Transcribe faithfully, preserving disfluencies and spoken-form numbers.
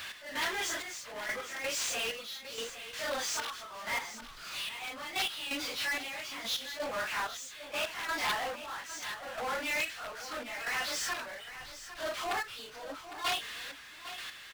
The members of this board were very sage, deep, philosophical men, and when they came to turn their attention to the workhouse, they found out at once what ordinary folks would never have discovered. The poor people liked